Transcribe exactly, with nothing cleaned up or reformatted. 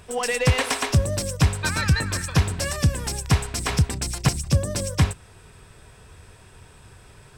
What it is?